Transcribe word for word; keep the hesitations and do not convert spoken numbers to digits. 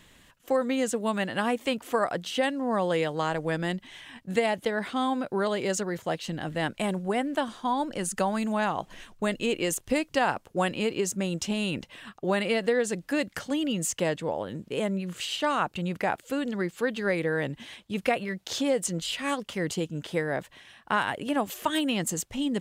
for me as a woman, and I think for generally a lot of women, that their home really is a reflection of them. And when the home is going well, when it is picked up, when it is maintained, when it, there is a good cleaning schedule, and, and you've shopped, and you've got food in the refrigerator, and you've got your kids and childcare taken care of, uh, you know, finances, paying the